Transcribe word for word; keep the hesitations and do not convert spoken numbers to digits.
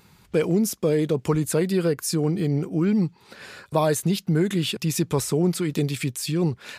Bei uns, bei der Polizeidirektion in Ulm, war es nicht möglich, diese Person zu identifizieren.